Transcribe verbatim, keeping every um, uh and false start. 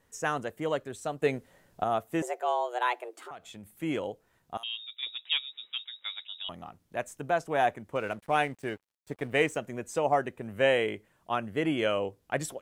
sounds. I feel like there's something uh, physical that I can touch and feel uh, going on. That's the best way I can put it. I'm trying to, to convey something that's so hard to convey on video. I just want